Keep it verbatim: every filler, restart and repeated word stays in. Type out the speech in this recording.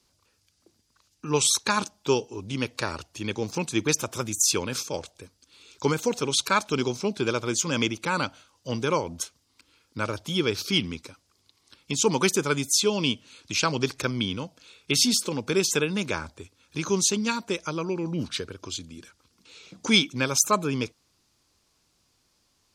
Lo scarto di McCarthy nei confronti di questa tradizione è forte, come è forte lo scarto nei confronti della tradizione americana on the road, narrativa e filmica. Insomma, queste tradizioni, diciamo, del cammino esistono per essere negate, riconsegnate alla loro luce, per così dire. Qui, nella strada di McCarthy,